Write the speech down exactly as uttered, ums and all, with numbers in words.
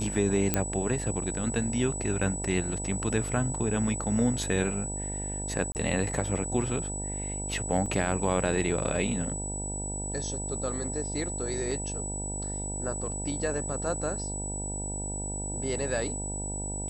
vive de la pobreza, porque tengo entendido que durante los tiempos de Franco era muy común ser, o sea, tener escasos recursos, y supongo que algo habrá derivado de ahí, ¿no? Eso es totalmente cierto, y de hecho, la tortilla de patatas viene de ahí.